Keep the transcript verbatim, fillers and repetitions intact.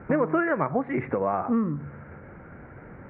でもそれでも欲しい人は、うん